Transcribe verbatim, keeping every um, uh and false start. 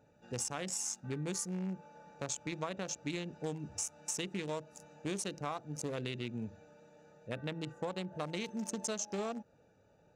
Das heißt, wir müssen das Spiel weiterspielen, um Sephiroths böse Taten zu erledigen. Er hat nämlich vor, den Planeten zu zerstören.